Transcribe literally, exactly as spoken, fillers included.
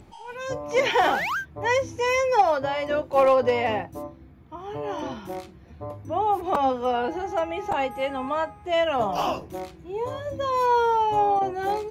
あらちゃん、何してんの台所で。あら、ばあばがささみ咲いてんの待ってろ。やだー。